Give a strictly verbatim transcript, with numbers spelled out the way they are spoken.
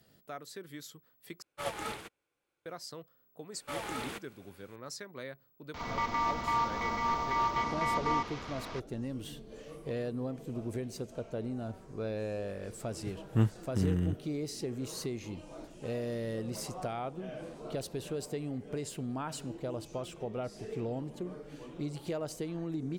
o serviço fixado a operação, como explica o líder do governo na Assembleia, o deputado Aldo Schneider. Com essa lei, o que nós pretendemos, é, no âmbito do governo de Santa Catarina, é, fazer? Hum. Fazer hum. com que esse serviço seja é, licitado, que as pessoas tenham um preço máximo que elas possam cobrar por quilômetro e de que elas tenham um limite